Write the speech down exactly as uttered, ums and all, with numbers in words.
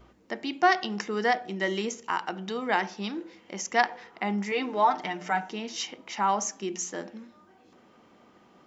The people included in the list are Abdul Rahim Ishak, Audrey Wong and Franklin Charles Gimson